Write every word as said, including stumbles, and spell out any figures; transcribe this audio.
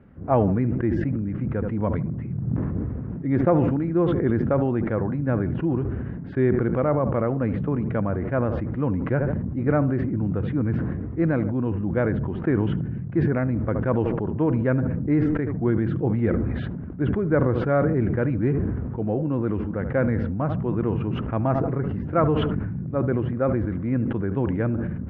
aumente significativamente. En Estados Unidos, el estado de Carolina del Sur se preparaba para una histórica marejada ciclónica y grandes inundaciones en algunos lugares costeros que serán impactados por Dorian este jueves o viernes, después de arrasar el Caribe como uno de los huracanes más poderosos jamás registrados. Las velocidades del viento de Dorian